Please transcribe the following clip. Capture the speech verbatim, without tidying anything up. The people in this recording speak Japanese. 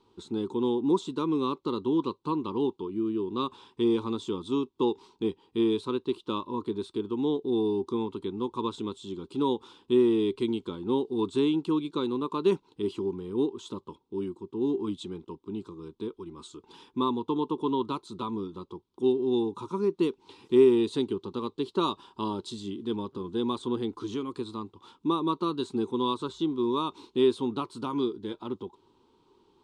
ですね、このもしダムがあったらどうだったんだろうというような、えー、話はずっと、えー、されてきたわけですけれども、熊本県の蒲島知事が昨日、えー、県議会の全員協議会の中で、えー、表明をしたということを一面トップに掲げております。まあもともとこの脱ダムだとこう掲げて、えー、選挙を戦ってきたあ知事でもあったので、まあ、その辺苦渋の決断と、まあ、またですねこの朝日新聞は、えー、その脱ダムであると